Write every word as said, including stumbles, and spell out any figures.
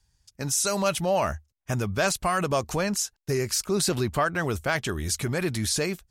and so much more. And the best part about Quince, they exclusively partner with factories committed to safe,